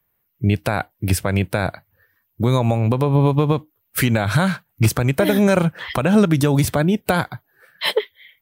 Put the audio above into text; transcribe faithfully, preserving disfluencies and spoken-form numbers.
Nita, Gispanita. Gue ngomong beb beb beb beb Vina, hah? Gispanita denger. Padahal lebih jauh Gispanita.